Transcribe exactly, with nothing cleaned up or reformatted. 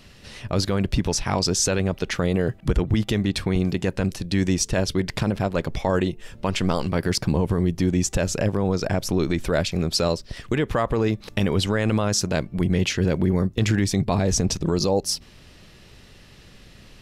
I was going to people's houses, setting up the trainer with a week in between to get them to do these tests. We'd kind of have like a party, a bunch of mountain bikers come over and we'd do these tests. Everyone was absolutely thrashing themselves. We did it properly, and it was randomized so that we made sure that we weren't introducing bias into the results.